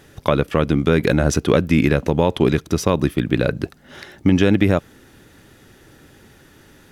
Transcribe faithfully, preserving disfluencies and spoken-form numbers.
قال فرايدنبرغ أنها ستؤدي إلى تباطؤ الاقتصاد في البلاد. من جانبها